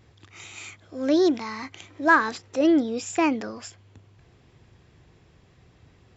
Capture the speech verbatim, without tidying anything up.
Lena loves the new sandals.